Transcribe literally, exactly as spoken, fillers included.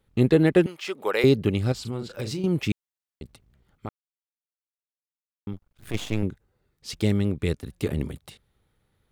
انٹرنیٹن چھِ گۄڈَے دُنیاہَس منٛز عظیٖم چیز فشنگ، سکیمنگ بیترِ تہِ أنمٕتۍ۔